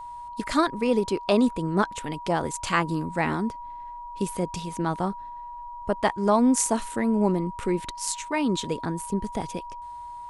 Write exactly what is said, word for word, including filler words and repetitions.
"You can't really do anything much when a girl is tagging around," he said to his mother, but that long-suffering woman proved strangely unsympathetic.